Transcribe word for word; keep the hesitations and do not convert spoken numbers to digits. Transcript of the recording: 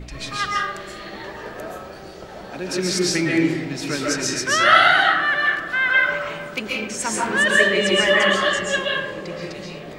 I don't see Mister Bingley and his friends is thinking some of Mister Bingley's friends.